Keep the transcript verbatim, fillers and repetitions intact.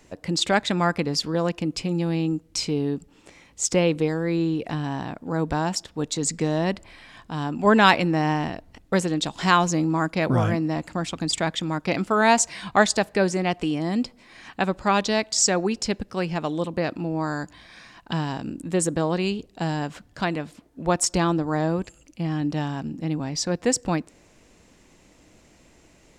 The construction market is really continuing to stay very uh, robust, which is good. Um, we're not in the residential housing market. Right. We're in the commercial construction market. And for us, our stuff goes in at the end of a project. So we typically have a little bit more um, visibility of kind of what's down the road. And um, anyway, so at this point,